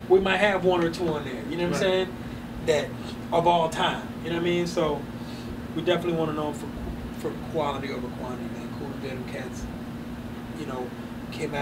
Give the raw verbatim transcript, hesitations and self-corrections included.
we might have one or two on there, you know what right. I'm saying, that of all time, you know what I mean? So we definitely want to know for for quality over quantity, man. Cool to get them cats, you know, came out.